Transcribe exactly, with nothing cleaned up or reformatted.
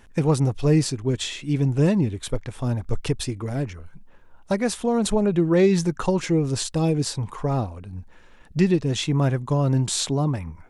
It wasn't the place at which even then you'd expect to find a Poughkeepsie graduate. I guess Florence wanted to raise the culture of the Stuyvesant crowd, and did it as she might have gone in slumming,